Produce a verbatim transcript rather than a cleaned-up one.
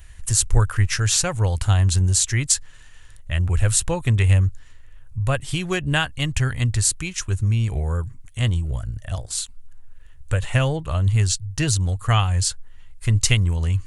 this poor creature several times in the streets, and would have spoken to him, but he would not enter into speech with me or anyone else, but held on his dismal cries continually.